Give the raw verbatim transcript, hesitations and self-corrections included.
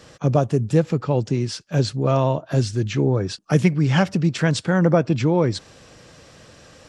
about the difficulties as well as the joys. I think we have to be transparent about the joys.